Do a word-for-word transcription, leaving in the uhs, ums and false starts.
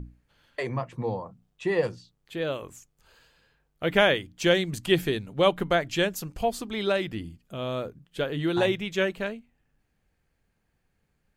Hey, much more. Cheers. Cheers. Okay, James Giffin. Welcome back, gents, and possibly lady. Uh, are you a lady, J K?